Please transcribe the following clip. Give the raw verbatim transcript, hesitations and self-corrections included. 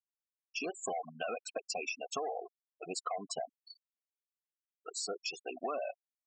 She had formed no expectation at all of his contents, but such as they were,